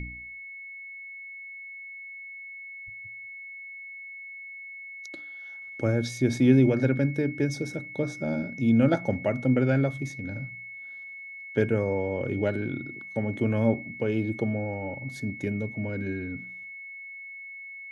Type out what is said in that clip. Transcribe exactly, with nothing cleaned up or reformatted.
Puede haber sido así. Yo igual de repente pienso esas cosas y no las comparto en verdad en la oficina, pero igual como que uno puede ir como sintiendo como el,